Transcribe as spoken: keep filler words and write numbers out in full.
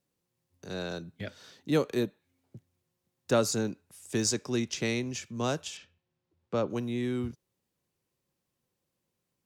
And, yep. you know, it doesn't physically change much, but when you